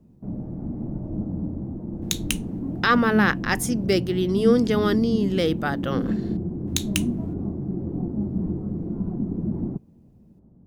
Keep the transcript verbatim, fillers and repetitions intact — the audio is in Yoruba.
Àmàlà àti gbẹ̀gìrì ni oúnjẹ wọn ní ilẹ̀ Ìbàdàn.